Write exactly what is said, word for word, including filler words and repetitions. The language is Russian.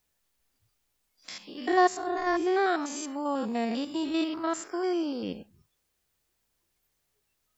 Игра сорвана Динамо сегодня, летний берег Москвы.